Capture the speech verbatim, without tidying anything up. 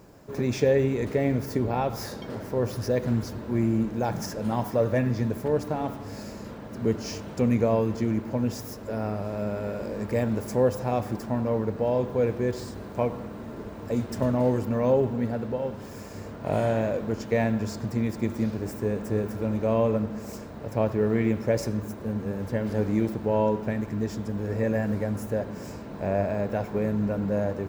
Cliche, a game of two halves. First and second, we lacked an awful lot of energy in the first half, which Donegal duly punished. Uh, again, in the first half, we turned over the ball quite a bit, probably eight turnovers in a row when we had the ball, uh, which again just continued to give the impetus to, to, to Donegal. And I thought they were really impressive in, in terms of how they used the ball, playing the conditions into the hill end against uh, uh, that wind, and uh, they